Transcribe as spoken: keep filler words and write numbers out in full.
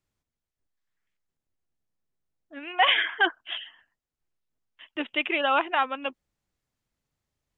تفتكري لو احنا عملنا